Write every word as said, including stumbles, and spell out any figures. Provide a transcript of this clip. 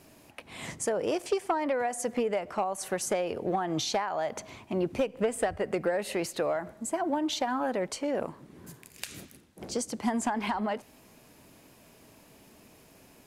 So if you find a recipe that calls for, say, one shallot, and you pick this up at the grocery store, is that one shallot or two? It just depends on how much